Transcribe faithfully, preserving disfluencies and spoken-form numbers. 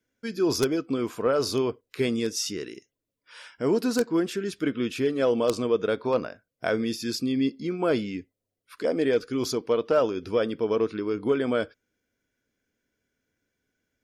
Видел заветную фразу «конец серии». Вот и закончились приключения алмазного дракона, а вместе с ними и мои. В камере открылся портал, и два неповоротливых голема